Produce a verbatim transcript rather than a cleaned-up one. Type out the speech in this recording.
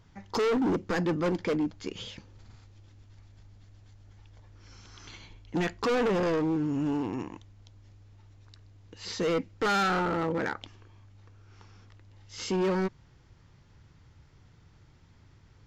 La colle n'est pas de bonne qualité. La colle, euh, c'est pas... Voilà. Si on...